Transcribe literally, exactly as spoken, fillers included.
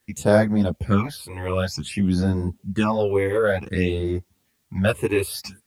She tagged me in a post and realized that she was in Delaware at a Methodist